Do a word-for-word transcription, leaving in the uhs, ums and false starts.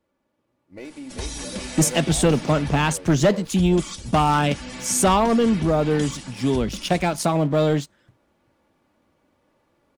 Maybe, maybe. This episode of Punt and Pass presented to you by Solomon Brothers Jewelers. Check out Solomon Brothers.